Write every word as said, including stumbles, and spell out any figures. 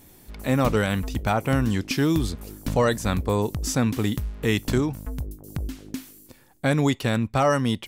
Another empty pattern you choose, for example, simply A two, and we can parameter